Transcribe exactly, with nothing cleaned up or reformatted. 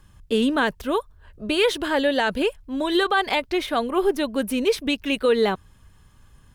এইমাত্র বেশ ভালো লাভে মূল্যবান একটা সংগ্রহযোগ্য জিনিস বিক্রি করলাম।